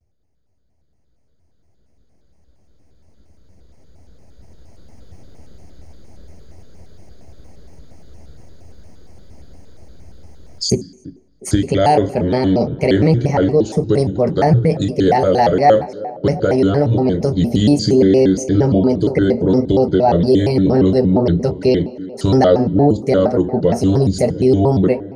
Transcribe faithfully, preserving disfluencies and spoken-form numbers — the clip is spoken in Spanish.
Sí, sí, claro, Fernando, créeme que es algo súper importante y que a la larga pues te ayuda en los momentos difíciles, en los momentos que de pronto te va bien, o en los momentos que son de angustia, preocupación, incertidumbre.